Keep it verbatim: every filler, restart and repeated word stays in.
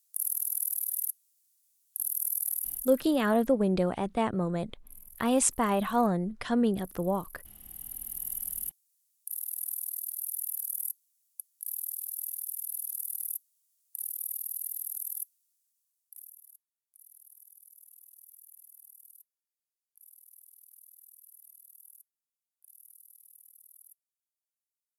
Looking out of the window at that moment, I espied Holland coming up the walk.